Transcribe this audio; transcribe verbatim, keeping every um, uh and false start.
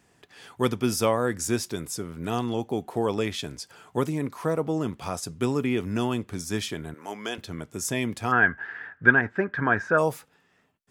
or the bizarre existence of non-local correlations, or the incredible impossibility of knowing position and momentum at the same time, then I think to myself,